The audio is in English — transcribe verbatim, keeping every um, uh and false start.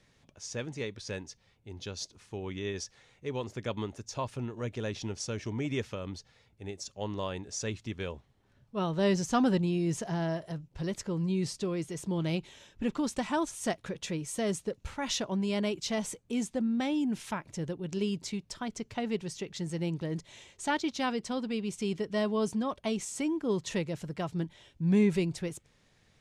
seventy-eight percent in just four years. It wants the government to toughen regulation of social media firms in its online safety bill. Well, those are some of the news, uh, uh, political news stories this morning. But of course, the Health Secretary says that pressure on the N H S is the main factor that would lead to tighter COVID restrictions in England. Sajid Javid told the B B C that there was not a single trigger for the government moving to its